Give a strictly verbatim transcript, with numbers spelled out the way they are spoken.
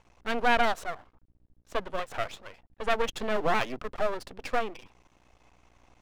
I'm glad also, said the voice harshly, as I wish to know why you propose to betray me.